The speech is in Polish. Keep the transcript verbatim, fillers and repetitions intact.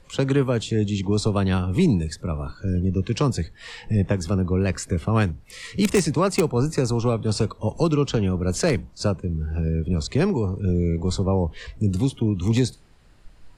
przegrywać dziś głosowania w innych sprawach, nie dotyczących tak zwanego Lex T V N. I w tej sytuacji opozycja złożyła wniosek o odroczenie obrad Sejmu. Za tym wnioskiem głosowało dwieście dwadzieścia